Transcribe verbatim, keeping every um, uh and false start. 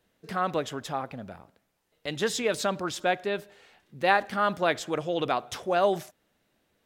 complex we're talking about. And just so you have some perspective, that complex would hold about twelve